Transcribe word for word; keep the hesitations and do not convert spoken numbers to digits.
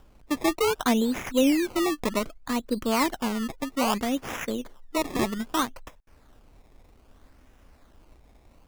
The figure of Undy swings from exhibit at the broad end of Lombright Street, with heaven front.